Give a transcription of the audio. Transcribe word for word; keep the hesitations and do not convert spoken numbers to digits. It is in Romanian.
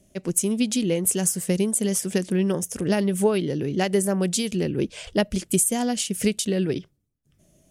puțin vigilenți la suferințele sufletului nostru, la nevoile lui, la dezamăgirile lui, la plictiseala și fricile lui.